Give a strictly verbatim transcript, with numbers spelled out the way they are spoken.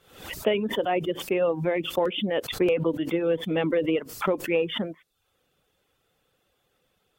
things that I just feel very fortunate to be able to do as a member of the Appropriations